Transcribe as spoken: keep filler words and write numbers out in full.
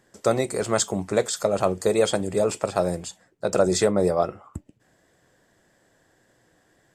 El tònic és més complex que les alqueries senyorials precedents, de tradició medieval.